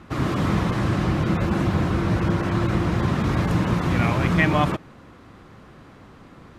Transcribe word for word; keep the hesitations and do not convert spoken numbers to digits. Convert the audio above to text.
You know, it came off